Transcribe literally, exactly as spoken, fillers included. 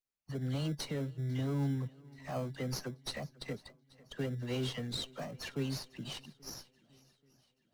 The native Noom have been subjected to invasions by three species.